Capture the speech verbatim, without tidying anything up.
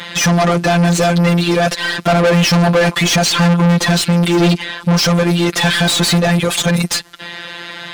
شما را در نظر نمیگیرد. بنابراین شما باید پیش از هر گونه تصمیم گیری مشاوره تخصصی دریافت کنید.